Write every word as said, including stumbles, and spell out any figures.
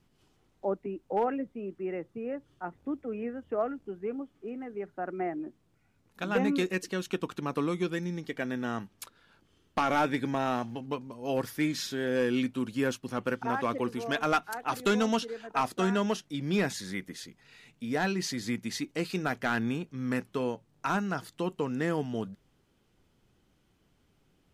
ότι όλες οι υπηρεσίες αυτού του είδους σε όλους τους Δήμους είναι διεφθαρμένες. Καλά, δεν... ναι, και έτσι κι αλλιώς και το κτηματολόγιο δεν είναι και κανένα παράδειγμα ορθής ε, λειτουργίας που θα πρέπει Άχι, να το ακολουθήσουμε. Εγώ, Αλλά Άχι, αυτό, είναι όμως, αυτό είναι όμως η μία συζήτηση. Η άλλη συζήτηση έχει να κάνει με το αν αυτό το νέο μοντέλο